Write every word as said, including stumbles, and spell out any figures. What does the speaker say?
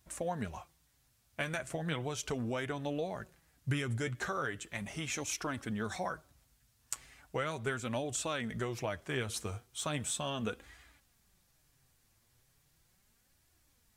formula. And that formula was to wait on the Lord. Be of good courage, and He shall strengthen your heart. Well, there's an old saying that goes like this: the same sun that